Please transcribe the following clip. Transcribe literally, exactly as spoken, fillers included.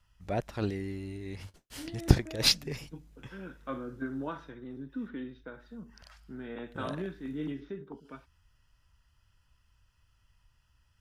Battre les... les trucs achetés. Ah bah deux mois c'est rien du tout, félicitations. Mais tant ouais. mieux, c'est bien utile pour passer.